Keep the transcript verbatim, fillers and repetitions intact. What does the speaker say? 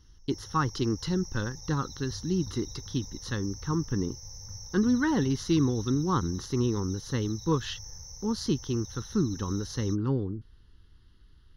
Its fighting temper doubtless leads it to keep its own company, and we rarely see more than one singing on the same bush or seeking for food on the same lawn.